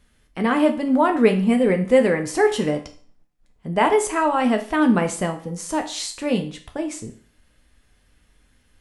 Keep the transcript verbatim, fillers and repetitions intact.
and I have been wandering hither and thither in search of it, and that is how I have found myself in such strange places."